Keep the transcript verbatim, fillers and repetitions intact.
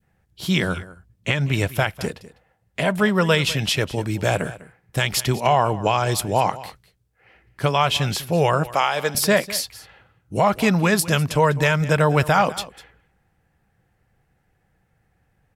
hear, and be affected. Every relationship will be better thanks to our wise walk. Colossians four, five, and six. Walk in wisdom toward them that are without.